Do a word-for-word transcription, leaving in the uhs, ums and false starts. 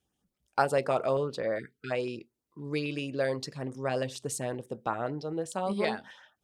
as I got older, I really learned to kind of relish the sound of the band on this album. Yeah.